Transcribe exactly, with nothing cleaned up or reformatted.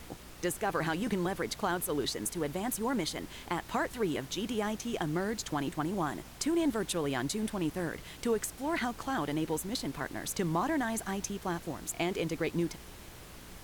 Discover how you can leverage cloud solutions to advance your mission at Part three of G D I T Emerge twenty twenty-one. Tune in virtually on June twenty-third to explore how cloud enables mission partners to modernize I T platforms and integrate new technology.